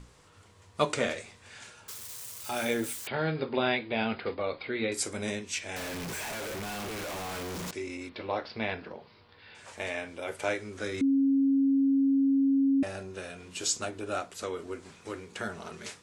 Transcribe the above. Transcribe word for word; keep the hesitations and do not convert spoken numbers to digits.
Okay, I've turned the blank down to about three eighths of an inch and have it mounted on the deluxe mandrel. And I've tightened the end and just snugged it up so it wouldn't, wouldn't turn on me.